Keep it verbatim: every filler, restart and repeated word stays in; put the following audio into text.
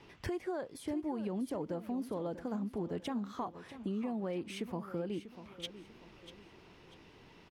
推特宣布永久地封锁了特朗普的账号，您认为是否合理？